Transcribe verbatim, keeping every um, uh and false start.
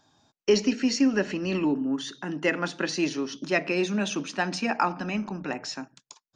És difícil definir l'humus en termes precisos, ja que és una substància altament complexa.